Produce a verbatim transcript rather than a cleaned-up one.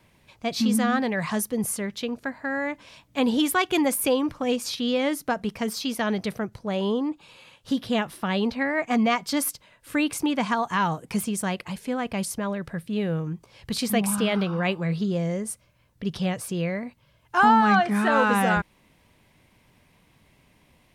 that she's mm-hmm. on, and her husband's searching for her. And he's like in the same place she is, but because she's on a different plane, he can't find her. And that just freaks me the hell out because he's like, I feel like I smell her perfume. But she's like wow. standing right where he is, but he can't see her. Oh, oh my God. It's so bizarre.